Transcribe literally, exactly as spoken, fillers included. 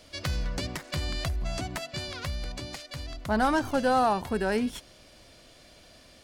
به نام خدا، خدایی